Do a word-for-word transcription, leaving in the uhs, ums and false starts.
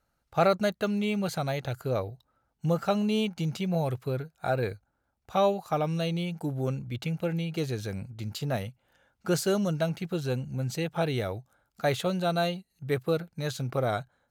भारतनाट्यमनि मोसानाय थाखोआव, मोखांनि दिन्थिमहरफोर आरो फाव खालामनायनि गुबुन बिथिंफोरनि गेजेरजों दिन्थिनाय गोसो मोन्दांथिफोरजों मोनसे फारियाव गायसन जानाय बेफोर नेरसोनफोरा